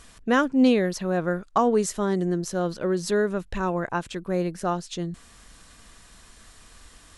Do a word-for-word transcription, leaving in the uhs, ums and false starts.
Mountaineers, however, always find in themselves a reserve of power after great exhaustion.